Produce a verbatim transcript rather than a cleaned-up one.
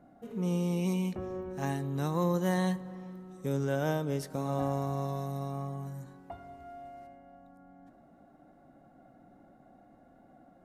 Me, I know that your love is gone.